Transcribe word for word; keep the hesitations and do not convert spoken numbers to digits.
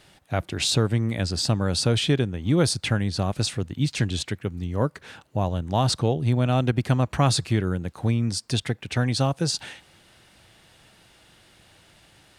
After serving as a summer associate in the U S Attorney's Office for the Eastern District of New York, while in law school, he went on to become a prosecutor in the Queens District Attorney's Office